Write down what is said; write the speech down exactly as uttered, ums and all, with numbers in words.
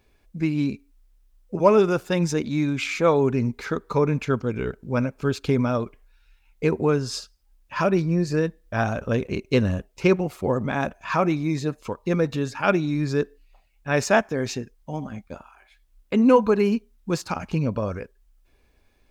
the one of the things that you showed in Code Interpreter when it first came out, it was how to use it uh, like in a table format, how to use it for images, how to use it. And I sat there and said, oh my gosh. And nobody was talking about it.